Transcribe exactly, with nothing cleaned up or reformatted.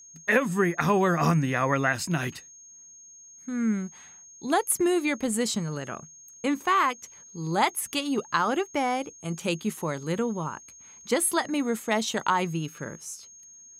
every hour on the hour last night. Hmm. Let's move your position a little. In fact, let's get you out of bed and take you for a little walk. Just let me refresh your I V first.